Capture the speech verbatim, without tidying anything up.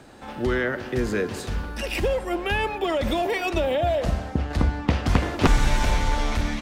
Where is it? I can't remember. I got hit on the head.